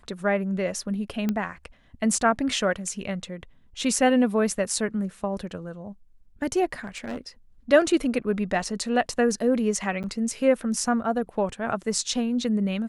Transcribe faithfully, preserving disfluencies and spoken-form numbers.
of writing this when he came back, and stopping short as he entered, she said in a voice that certainly faltered a little, "My dear Cartwright, don't you think it would be better to let those odious Harringtons hear from some other quarter of this change in the name